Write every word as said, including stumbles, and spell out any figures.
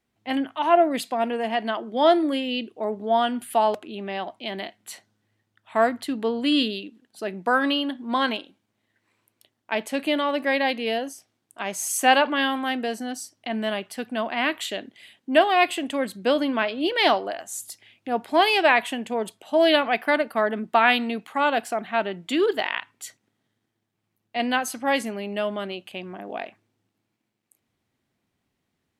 and an autoresponder that had not one lead or one follow-up email in it. Hard to believe. It's like burning money. I took in all the great ideas. I set up my online business, and then I took no action. No action towards building my email list. You know, plenty of action towards pulling out my credit card and buying new products on how to do that. And not surprisingly, no money came my way.